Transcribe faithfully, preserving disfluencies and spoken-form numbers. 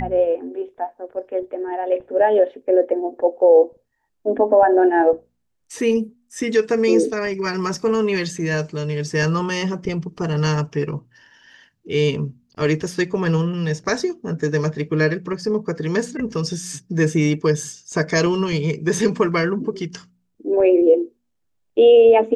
echaré un vistazo porque el tema de la lectura yo sí que lo tengo un poco, un poco abandonado. Sí, sí, yo también Sí, estaba igual, más con la universidad. La universidad no me deja tiempo para nada, pero eh, ahorita estoy como en un espacio antes de matricular el próximo cuatrimestre, entonces decidí pues sacar uno y desempolvarlo un poquito. muy bien. Y así